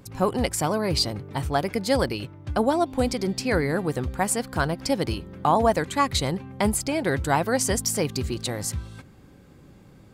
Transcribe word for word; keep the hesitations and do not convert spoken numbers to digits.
potent acceleration, athletic agility, a well-appointed interior with impressive connectivity, all-weather traction, and standard driver assist safety features.